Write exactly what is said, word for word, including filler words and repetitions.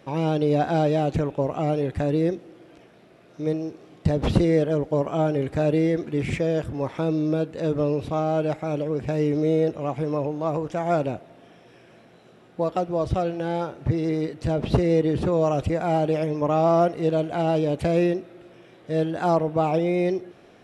معاني آيات القرآن الكريم من تفسير القرآن الكريم للشيخ محمد بن صالح العثيمين رحمه الله تعالى. وقد وصلنا في تفسير سورة آل عمران إلى الآيتين الأربعين